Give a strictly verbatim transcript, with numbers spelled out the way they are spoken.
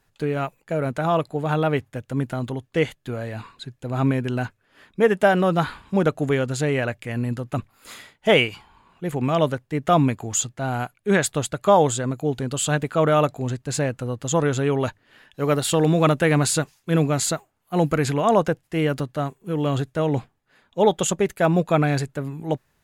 ja käydään tähän alkuun vähän lävitse, että mitä on tullut tehtyä ja sitten vähän mietitään, mietitään noita muita kuvioita sen jälkeen. Niin tota, hei, Lifu, me aloitettiin tammikuussa tämä yhdestoista kausi ja me kuultiin tuossa heti kauden alkuun sitten se, että tota Sorjosen Julle, joka tässä on ollut mukana tekemässä minun kanssa alun perin silloin aloitettiin ja tota, Julle on sitten ollut, ollut tuossa pitkään mukana ja sitten